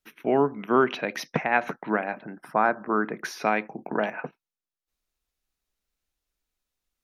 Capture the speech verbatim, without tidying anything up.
four vertex path graph and five vertex cycle graph.